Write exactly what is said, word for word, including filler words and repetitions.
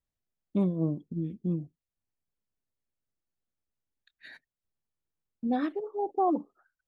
うんうんうんうん。なるほど。